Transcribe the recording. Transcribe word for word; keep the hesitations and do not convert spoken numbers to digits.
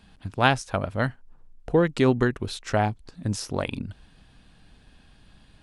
At last, however, poor Gilbert was trapped and slain.